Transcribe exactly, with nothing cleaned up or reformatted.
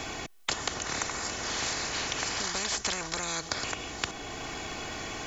быстрый брак